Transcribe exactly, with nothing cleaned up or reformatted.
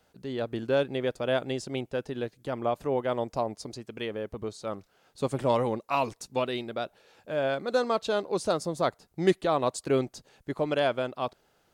diabilder. Ni vet vad det är. Ni som inte är tillräckligt gamla, fråga någon tant som sitter bredvid er på bussen. Så förklarar hon allt vad det innebär. Eh, med den matchen och sen som sagt mycket annat strunt. Vi kommer även att